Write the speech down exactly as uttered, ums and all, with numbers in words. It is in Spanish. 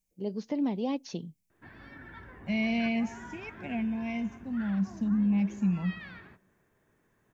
¿Le gusta el mariachi? Eh, sí, pero no es como su máximo.